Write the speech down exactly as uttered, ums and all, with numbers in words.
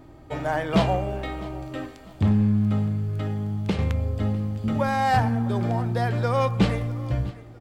All night long, where the one that loved me